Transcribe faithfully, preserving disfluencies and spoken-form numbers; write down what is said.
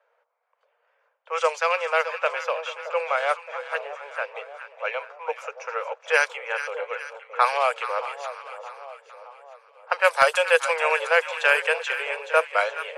두 정상은 이날 회담에서 신종마약 판타닐 생산 및 관련 품목 수출을 억제하기 위한 노력을 강화하기로 합의했습니다. 한편 바이든 대통령은 이날 기자회견 질의응답 말미에